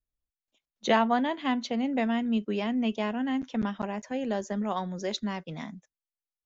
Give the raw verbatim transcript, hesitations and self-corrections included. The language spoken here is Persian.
جوانان همچنین به من میگویند نگرانند که مهارتهای لازم را آموزش نبینند.